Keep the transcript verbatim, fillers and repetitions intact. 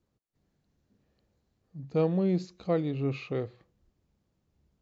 да мы искали же шеф